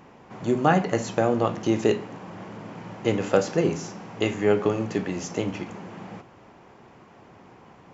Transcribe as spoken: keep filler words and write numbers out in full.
you might as well not give it in the first place if you're going to be stingy.